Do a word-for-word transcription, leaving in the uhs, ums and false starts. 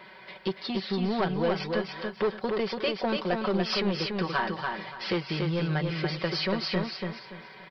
et qui se noue à l'ouest pour protester contre la commission électorale. Ces énièmes manifestations sont